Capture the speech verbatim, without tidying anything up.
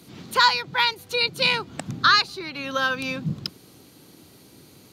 Tell your friends too, too. I sure do love you.